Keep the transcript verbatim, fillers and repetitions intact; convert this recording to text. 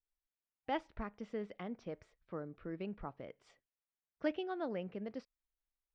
Best practices and tips for improving profits. Clicking on the link in the description